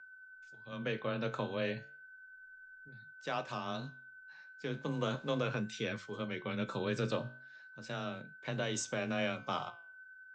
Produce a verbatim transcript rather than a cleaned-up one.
符合美国人的口味，加糖就弄得弄得很甜，符合美国人的口味。这种好像 Panda is Bad 那样吧。